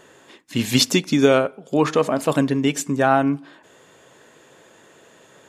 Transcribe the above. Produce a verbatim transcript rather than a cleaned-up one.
wie wichtig dieser Rohstoff einfach in den nächsten Jahren